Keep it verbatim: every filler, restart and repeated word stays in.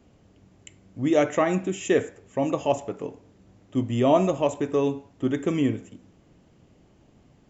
We are trying to shift from the hospital to beyond the hospital to the community.